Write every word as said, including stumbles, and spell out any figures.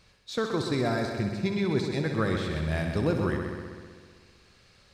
Circle C I's continuous integration and delivery.